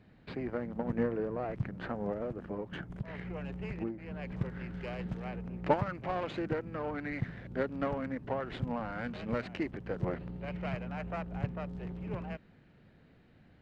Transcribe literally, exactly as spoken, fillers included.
See things more nearly alike than some of our other folks. Oh, sure, and it's easy we, to be an expert in these guys. Right? Foreign policy doesn't know any doesn't know any partisan lines, and let's keep it that way. That's right, and I thought I thought that if you don't have